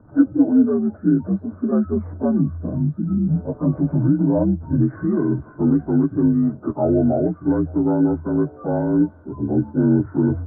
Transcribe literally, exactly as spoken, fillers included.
Gibt noch Universität, das ist vielleicht das Spannendste an Siegen. Was kannst du zu Siegen sagen? Nicht viel. Für mich so ein bisschen die graue Maus vielleicht sogar Nordrhein-Westfalens. Ansonsten ein schönes